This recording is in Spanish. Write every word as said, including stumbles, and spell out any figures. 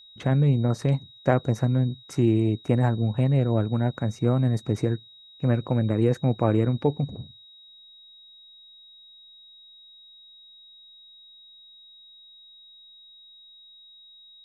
escuchando y no sé, estaba pensando en si tienes algún género o alguna canción en especial que me recomendarías como para variar un poco.